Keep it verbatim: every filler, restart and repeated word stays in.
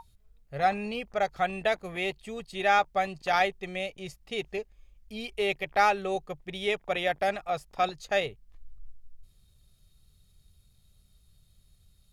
रन्नी प्रखण्डक वेचूचिरा पञ्चायतमे स्थित ई एकटा लोकप्रिय पर्यटन स्थल छै।